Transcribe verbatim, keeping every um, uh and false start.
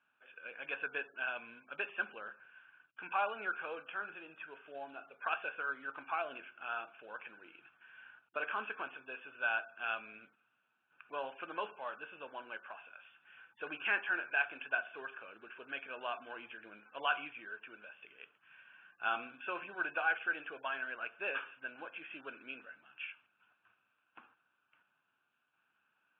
I guess, a bit um, a bit simpler. Compiling your code turns it into a form that the processor you're compiling it uh, for can read. But a consequence of this is that, um, well, for the most part, this is a one-way process. So we can't turn it back into that source code, which would make it a lot more easier to a lot easier to investigate. Um, so if you were to dive straight into a binary like this, then what you see wouldn't mean very much.